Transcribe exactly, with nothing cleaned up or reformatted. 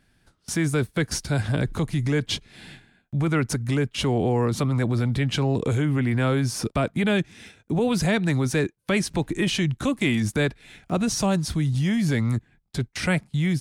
says they've fixed a cookie glitch. Whether it's a glitch or, or something that was intentional, who really knows? But, you know, what was happening was that Facebook issued cookies that other sites were using to track users.